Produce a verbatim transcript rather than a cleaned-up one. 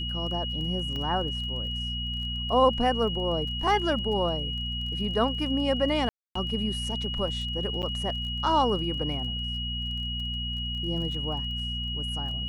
he called out in his loudest voice. "Oh, peddler boy, peddler boy! If you don't give me a banana, I'll give you such a push that it will upset all of your bananas." The image of wax was silent.